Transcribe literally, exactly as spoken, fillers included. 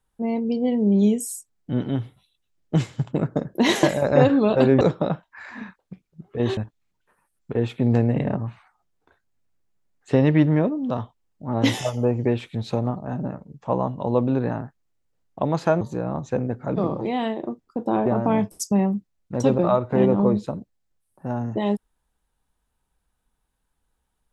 Yapmayabilir miyiz? Mm-mm. Ama Öyle bir... Beş, beş günde ne ya? Seni bilmiyorum da. Yani sen belki beş gün sonra yani falan olabilir yani. Ama sen ya senin de kalbin o, var. yani o kadar Yani abartmayalım. ne kadar Tabii arkaya yani da o koysan yani yani